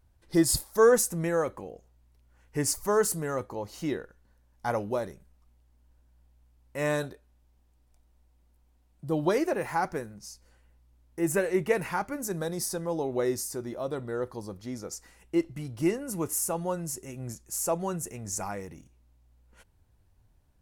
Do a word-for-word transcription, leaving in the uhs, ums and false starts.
His first miracle, his first miracle here at a wedding. And the way that it happens is that it, again, happens in many similar ways to the other miracles of Jesus. It begins with someone's someone's anxiety.